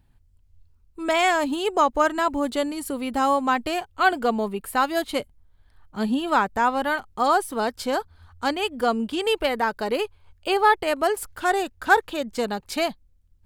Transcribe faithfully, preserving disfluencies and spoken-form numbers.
મેં અહીં બપોરના ભોજનની સુવિધાઓ માટે અણગમો વિકસાવ્યો છે. અહીં વાતાવરણ અસ્વચ્છ અને ગમગીની પેદા કરે એવાં ટેબલ્સ ખરેખર ખેદજનક છે.